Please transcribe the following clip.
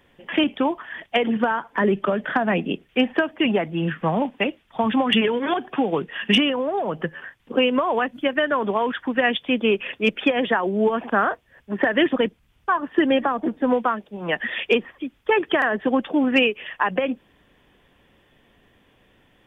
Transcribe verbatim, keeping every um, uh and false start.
très tôt, elle va à l'école travailler. Et sauf qu'il y a des gens, en fait, franchement, j'ai honte pour eux. J'ai honte. Vraiment, ouais, s'il y avait un endroit où je pouvais acheter des, des pièges à ours, hein, vous savez, j'aurais parsemé partout sur mon parking. Et si quelqu'un se retrouvait à Belle